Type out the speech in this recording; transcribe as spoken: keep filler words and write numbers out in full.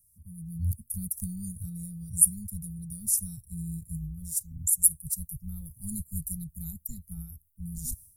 Ovo je bio kratki uvod, ali evo, Zrinka, dobrodošla i evo, možeš li nam se za početak malo, oni koji te ne prate, pa možeš